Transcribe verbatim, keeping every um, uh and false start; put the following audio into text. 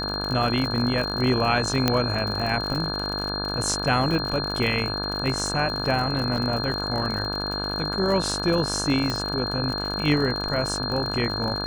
not even yet realizing what had happened. Astounded but gay, they sat down in another corner, the girl still seized with an irrepressible giggle.